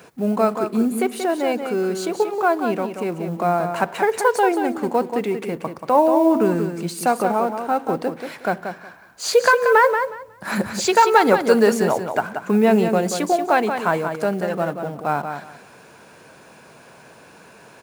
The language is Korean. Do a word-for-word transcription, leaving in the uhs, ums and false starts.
뭔가 그 인셉션의 그 시공간이 이렇게 뭔가 다 펼쳐져 있는 그것들이 이렇게 막 떠오르기 시작을 하, 하거든. 그러니까 시간만 시간만 역전될 수는 없다. 분명히 이건 시공간이 다 역전되거나 뭔가